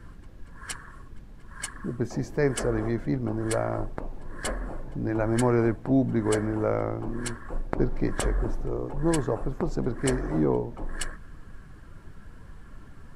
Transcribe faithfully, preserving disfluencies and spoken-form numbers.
La persistenza dei miei film nella, nella memoria del pubblico e nella... Perché c'è questo? Non lo so, forse perché io